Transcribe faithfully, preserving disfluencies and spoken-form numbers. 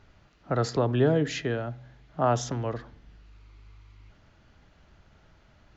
расслабляющая а эс эм эр